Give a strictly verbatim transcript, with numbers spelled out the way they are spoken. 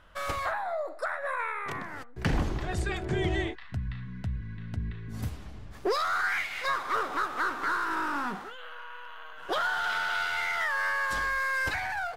S F P D!